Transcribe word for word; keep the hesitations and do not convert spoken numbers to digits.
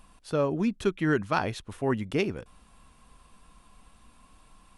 So we took your advice before you gave it.